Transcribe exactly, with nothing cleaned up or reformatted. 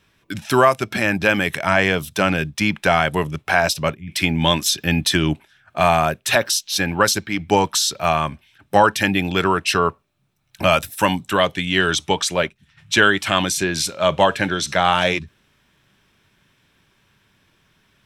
Throughout the pandemic, I have done a deep dive over the past about eighteen months into uh, texts and recipe books, um, bartending literature uh, from throughout the years, books like Jerry Thomas's uh, Bartender's Guide.